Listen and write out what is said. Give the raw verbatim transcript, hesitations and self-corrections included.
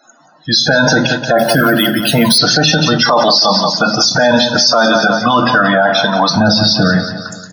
His frantic activity became sufficiently troublesome that the Spanish decided that military action was necessary.